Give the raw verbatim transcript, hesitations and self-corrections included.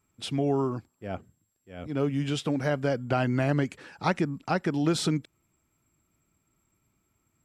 It's more, yeah, yeah. You know, you just don't have that dynamic. I could, I could listen